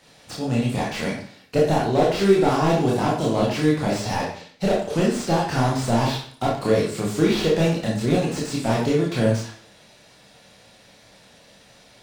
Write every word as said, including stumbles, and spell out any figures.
Tool manufacturing. Get that luxury vibe without the luxury price tag. Hit up quince.com slash upgrade for free shipping and three hundred sixty-five day returns